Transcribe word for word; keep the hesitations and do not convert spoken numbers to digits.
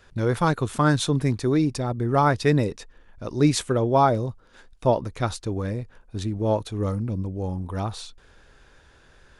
Now if I could find something to eat, I'd be right in it, at least for a while, thought the castaway as he walked around on the warm grass.